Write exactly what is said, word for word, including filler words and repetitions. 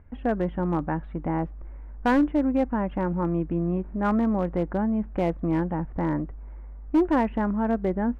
را به شما بخشیده است و آنچه روی پرچم ها می بینید نام مردگانی است که از میان رفتند. این پرچم ها را بدان